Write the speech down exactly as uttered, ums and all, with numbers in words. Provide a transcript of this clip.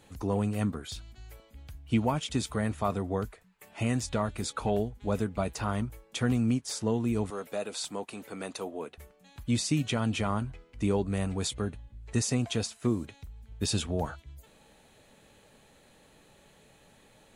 glowing embers. He watched his grandfather work, hands dark as coal, weathered by time, turning meat slowly over a bed of smoking pimento wood. "You see, John John," the old man whispered, "this ain't just food. This is war."